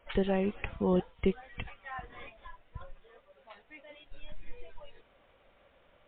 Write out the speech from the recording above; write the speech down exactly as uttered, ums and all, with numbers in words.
the right verdict.